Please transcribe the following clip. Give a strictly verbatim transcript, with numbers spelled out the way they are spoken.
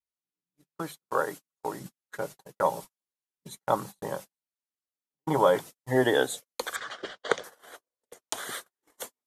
you push the brake before you try to take off. Just common sense. Anyway, here it is.